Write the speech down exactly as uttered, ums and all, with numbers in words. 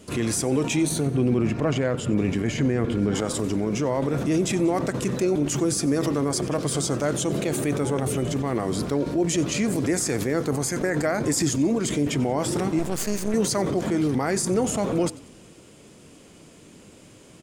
Que eles são notícia do número de projetos, número de investimento, número de ação de mão de obra, e a gente nota que tem um desconhecimento da nossa própria sociedade sobre o que é feito na Zona Franca de Manaus. Então, o objetivo desse evento é você pegar esses números que a gente mostra e você esmiuçar um pouco eles mais, não só mostrar